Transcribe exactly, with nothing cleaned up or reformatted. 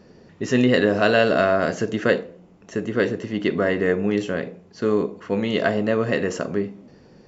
recently had a halal uh certified certified certificate by the MUIS right so for me I never had the subway